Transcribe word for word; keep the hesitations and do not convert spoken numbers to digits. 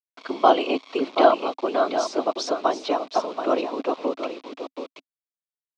kembali aktif dalam lakonan sebab sepanjang tahun dua ribu dua puluh